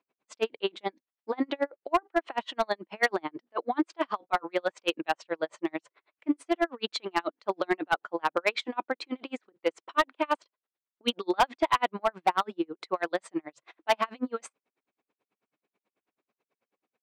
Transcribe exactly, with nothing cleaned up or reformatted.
estate agent, lender, or professional in Pearland that wants to help our real estate investor listeners, consider reaching out to learn about collaboration opportunities with this podcast. We'd love to add more value to our listeners by having you